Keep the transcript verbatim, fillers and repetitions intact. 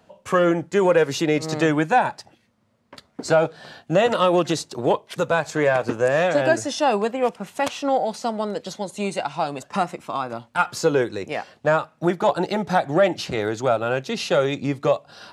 prune, do whatever she needs mm. to do with that. So then I will just whop the battery out of there. So it goes to show, whether you're a professional or someone that just wants to use it at home, it's perfect for either. Absolutely. Yeah. Now, we've got an impact wrench here as well, and I'll just show you, you've got